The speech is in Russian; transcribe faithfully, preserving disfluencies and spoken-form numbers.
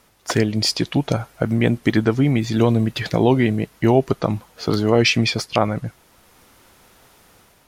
Цель Института — обмен передовыми зелеными технологиями и опытом с развивающимися странами.